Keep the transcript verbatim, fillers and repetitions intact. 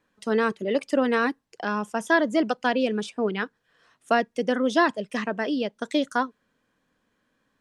الفوتونات والإلكترونات، فصارت زي البطارية المشحونة. فالتدرجات الكهربائية الدقيقة